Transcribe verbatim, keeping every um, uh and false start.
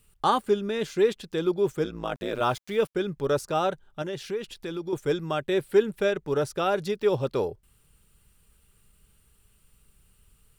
આ ફિલ્મે શ્રેષ્ઠ તેલુગુ ફિલ્મ માટે રાષ્ટ્રીય ફિલ્મ પુરસ્કાર અને શ્રેષ્ઠ તેલુગુ ફિલ્મ માટે ફિલ્મફેર પુરસ્કાર જીત્યો હતો.